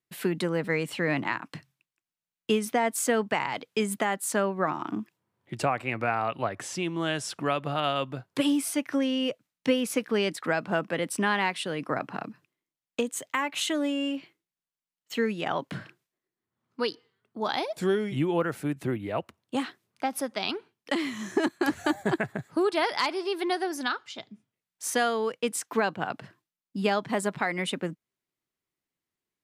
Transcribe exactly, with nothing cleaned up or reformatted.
food delivery through an app. Is that so bad? Is that so wrong? You're talking about like Seamless, Grubhub? Basically, basically it's Grubhub, but it's not actually Grubhub. It's actually through Yelp. Wait, what? Through You order food through Yelp? Yeah. That's a thing? Who does? I didn't even know that was an option. So it's Grubhub. Yelp has a partnership with